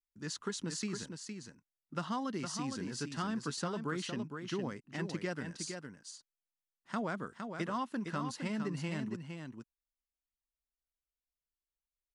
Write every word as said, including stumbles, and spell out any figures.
This Christmas season. The holiday season is a time for celebration, joy, and togetherness. However, it often comes hand in hand with